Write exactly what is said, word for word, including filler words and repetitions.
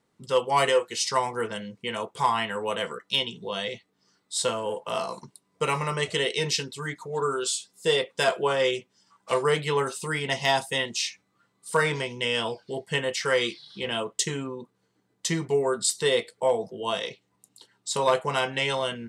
the white oak is stronger than, you know, pine or whatever anyway. So, um, but I'm going to make it an inch and three quarters thick. That way a regular three and a half inch framing nail will penetrate, you know, two, two boards thick all the way. So like when I'm nailing